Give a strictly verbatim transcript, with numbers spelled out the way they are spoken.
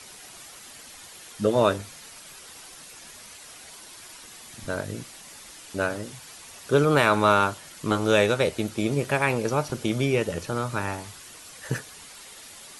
Đúng rồi. Đấy, đấy. Cứ lúc nào mà mà người có vẻ tím tím thì các anh lại rót cho tí bia để cho nó hòa.